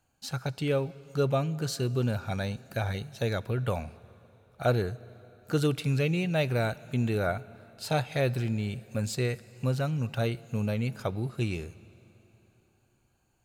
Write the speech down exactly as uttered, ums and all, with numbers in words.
साखाथियाव गोबां गोसो बोनो हानाय गाहाय जायगाफोर दं, आरो गोजौथिंजायनि नायग्रा बिन्दोआ सह्याद्रीनि मोनसे मोजां नुथाय नुनायनि खाबु होयो।